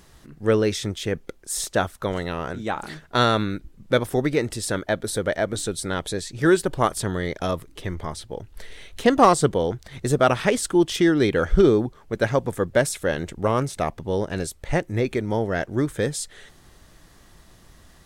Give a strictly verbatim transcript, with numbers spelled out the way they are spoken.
relationship stuff going on. Yeah. Um, but before we get into some episode by episode synopsis, here is the plot summary of Kim Possible. Kim Possible is about a high school cheerleader who, with the help of her best friend, Ron Stoppable, and his pet naked mole rat, Rufus,